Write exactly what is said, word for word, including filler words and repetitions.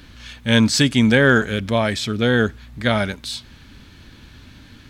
and seeking their advice or their guidance.